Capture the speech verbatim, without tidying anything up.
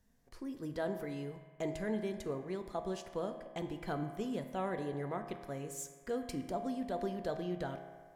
completely done for you, and turn it into a real published book and become the authority in your marketplace, go to w w w dot